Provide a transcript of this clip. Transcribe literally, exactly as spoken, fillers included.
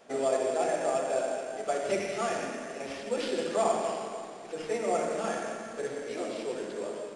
Realized that I thought that if I take time and I smush it across, it's the same amount of time, but it feels shorter to us.